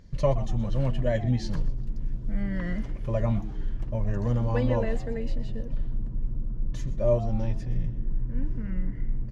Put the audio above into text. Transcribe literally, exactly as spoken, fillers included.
I'm talking too much. I want you to ask me something. Mm. I feel like I'm over here running my mouth. When your last relationship? twenty nineteen. Mm-hmm.